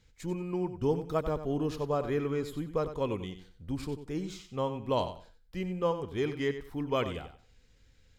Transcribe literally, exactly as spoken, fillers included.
চুন্নু ডোমকাটা পৌরসভার railway sweeper colony দুশো তেইশ নং ব্লক, তিন নং রেলগেট, ফুলবাড়িয়া।